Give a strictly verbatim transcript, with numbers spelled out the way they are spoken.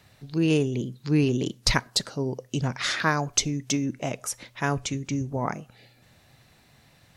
really, really tactical, you know, how to do X, how to do Y.